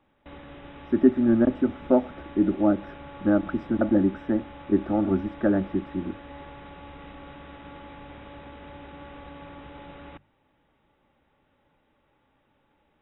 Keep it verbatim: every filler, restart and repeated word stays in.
C'était une nature forte et droite, mais impressionnable à l'excès et tendre jusqu'à l'inquiétude.